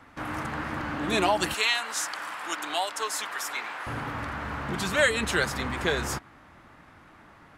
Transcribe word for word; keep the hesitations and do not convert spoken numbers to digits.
And then all the cans with the Molotov Super Skinny, which is very interesting because